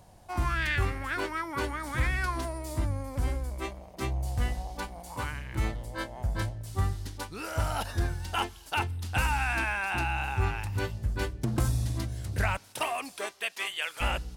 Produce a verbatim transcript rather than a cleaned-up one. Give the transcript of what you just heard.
Ratón que te pilla el gato.